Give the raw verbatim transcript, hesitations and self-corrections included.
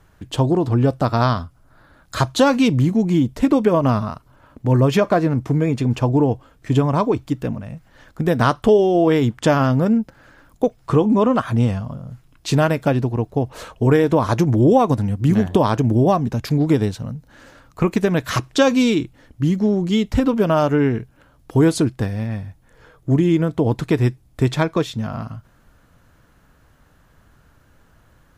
적으로 돌렸다가 갑자기 미국이 태도 변화, 뭐 러시아까지는 분명히 지금 적으로 규정을 하고 있기 때문에. 근데 나토의 입장은 꼭 그런 거는 아니에요. 지난해까지도 그렇고 올해도 아주 모호하거든요. 미국도 네. 아주 모호합니다. 중국에 대해서는. 그렇기 때문에 갑자기 미국이 태도 변화를 보였을 때 우리는 또 어떻게 대, 대처할 것이냐.